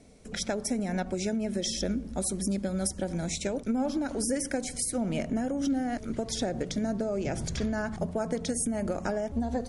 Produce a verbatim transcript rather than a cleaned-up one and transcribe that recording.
kształcenia na poziomie wyższym osób z niepełnosprawnością można uzyskać w sumie na różne potrzeby, czy na dojazd, czy na opłatę czesnego, ale nawet